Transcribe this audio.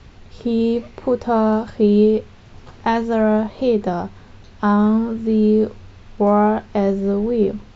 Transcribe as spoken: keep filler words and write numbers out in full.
He put his other hand on the wall as well.